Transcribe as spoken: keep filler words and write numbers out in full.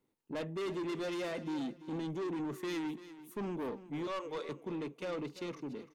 laddeji Liberia ɗi ina jooɗi no feewi fungo yongo e kulle kewɗe certuɗe